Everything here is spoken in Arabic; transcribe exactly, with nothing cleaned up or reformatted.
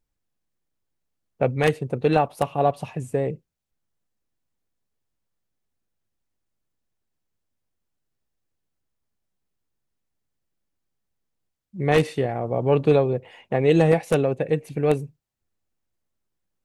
طب ماشي، انت بتقول لي العب صح، العب صح ازاي؟ ماشي يعني برضه لو، يعني ايه اللي هيحصل لو تقلت في الوزن؟